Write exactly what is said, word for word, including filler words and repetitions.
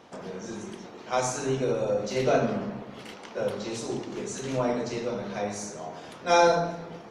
的日子，它是一个阶段的结束，也是另外一个阶段的开始哦。那